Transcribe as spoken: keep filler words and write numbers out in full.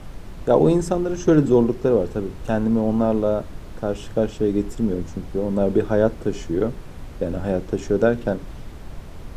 Ya o insanların şöyle zorlukları var tabii. Kendimi onlarla karşı karşıya getirmiyorum çünkü onlar bir hayat taşıyor. Yani hayat taşıyor derken